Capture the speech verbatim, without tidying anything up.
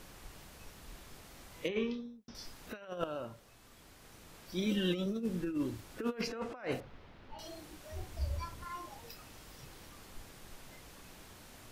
Eita! Que lindo! Tu gostou, pai?